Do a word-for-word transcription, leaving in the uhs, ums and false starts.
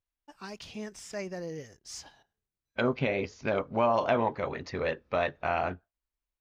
I can't say that it is. Okay, so well, I won't go into it, but uh,